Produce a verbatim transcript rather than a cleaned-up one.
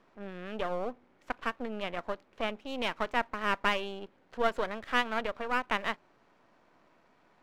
อืมเดี๋ยวสักพักหนึ่งเนี่ยเดี๋ยวเขาแฟนพี่เนี่ยเขาจะพาไปทัวร์สวนข้างๆเนาะเดี๋ยวค่อยว่ากันอะ